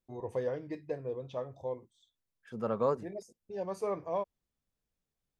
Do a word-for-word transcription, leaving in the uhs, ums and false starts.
ورفيعين جدا ما يبانش عليهم خالص. مش الدرجات وفي دي. ناس تانية مثلا اه